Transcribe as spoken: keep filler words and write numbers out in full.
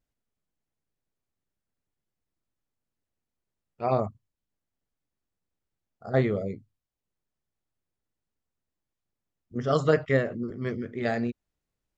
اه، ايوه ايوه. مش قصدك م... م... يعني